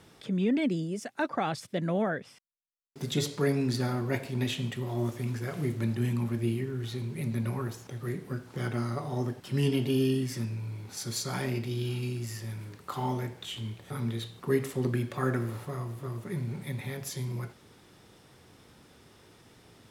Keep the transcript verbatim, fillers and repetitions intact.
communities across the North. It just brings uh, recognition to all the things that we've been doing over the years in, in the North, the great work that uh, all the communities and societies and college, and I'm just grateful to be part of, of, of in, enhancing what